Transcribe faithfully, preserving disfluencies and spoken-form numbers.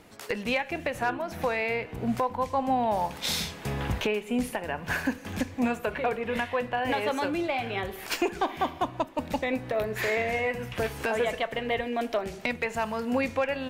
El día que empezamos fue un poco como... ¿qué es Instagram? Nos toca abrir una cuenta de no eso. No somos millennials. No. Entonces, pues Entonces, había que aprender un montón. Empezamos muy por el